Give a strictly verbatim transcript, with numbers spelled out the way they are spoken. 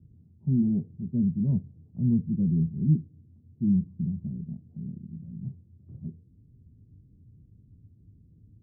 今後の国家塾の暗号通貨情報に注目くだされば幸いでございます。はい。